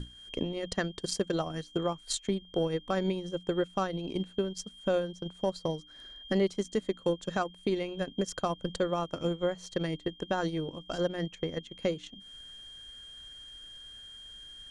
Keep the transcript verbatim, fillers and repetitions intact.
in the attempt to civilize the rough street boy by means of the refining influence of ferns and fossils, and it is difficult to help feeling that Miss Carpenter rather overestimated the value of elementary education.